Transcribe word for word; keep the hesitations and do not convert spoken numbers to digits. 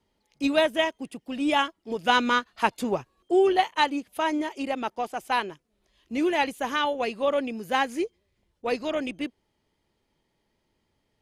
iweze kuchukulia Muthama hatua. Ule alifanya ile makosa sana ni ule alisahau Waiguru ni mzazi, Waiguru ni bibi